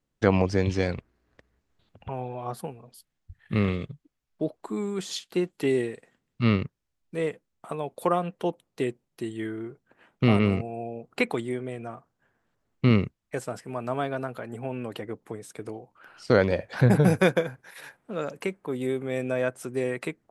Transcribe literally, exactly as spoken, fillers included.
でももう全然。ああ、そうなんです。うん。僕してて、うん。で、あの、コラントッテっていう、あうんうん。のー結構有名なうん。やつなんですけど、まあ名前がなんか日本のギャグっぽいんですけど、そうやね。なんか結構有名なやつで、結